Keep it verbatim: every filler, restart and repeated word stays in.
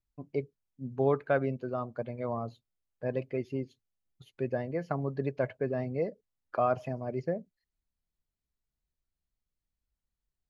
एक बोट का भी इंतजाम करेंगे वहां से। पहले किसी उस पे जाएंगे, समुद्री तट पे जाएंगे कार से हमारी से।